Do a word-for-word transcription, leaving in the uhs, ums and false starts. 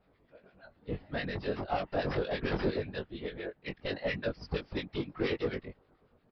If managers are passive-aggressive in their behavior, it can end up stifling team creativity.